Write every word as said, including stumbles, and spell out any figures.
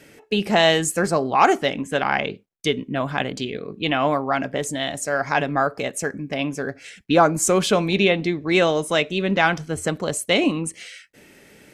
because there's a lot of things that I didn't know how to do, you know, or run a business or how to market certain things or be on social media and do reels, like even down to the simplest things.